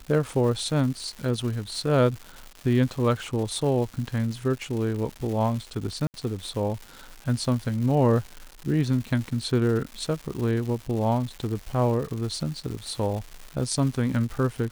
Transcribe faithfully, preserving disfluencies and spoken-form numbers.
Therefore, since, as we have said, the intellectual soul contains virtually what belongs to the sensitive soul, and something more, reason can consider separately what belongs to the power of the sensitive soul, as something imperfect